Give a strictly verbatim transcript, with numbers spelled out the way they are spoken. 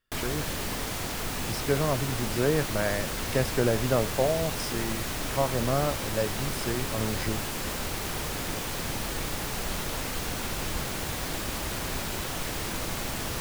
Puis ce que j'ai envie de vous dire, ben, qu'est-ce que la vie dans le fond, c'est carrément, la vie c'est un jeu.